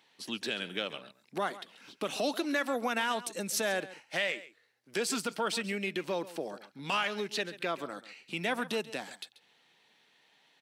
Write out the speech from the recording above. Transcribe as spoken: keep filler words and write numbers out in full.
lieutenant governor. Right. But Holcomb never went out and said, hey, this is the person you need to vote for, my lieutenant governor. He never did that.